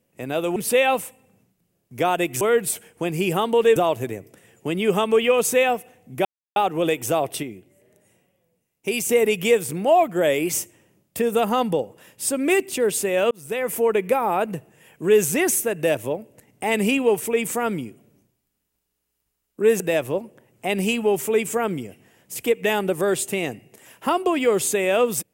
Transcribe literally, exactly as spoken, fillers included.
In other words, himself, God exalts when he humbled him, exalted him. When you humble yourself, God will exalt you. He said he gives more grace to the humble. Submit yourselves, therefore, to God. Resist the devil, and he will flee from you. Resist the devil, and he will flee from you. Skip down to verse ten. Humble yourselves